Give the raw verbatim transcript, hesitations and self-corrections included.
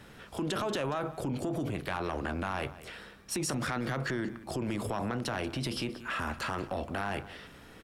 คุณจะเข้าใจว่าคุณควบคุมเหตุการณ์เหล่านั้นได้สิ่งสำคัญครับคือคุณมีความมั่นใจที่จะคิดหาทางออกได้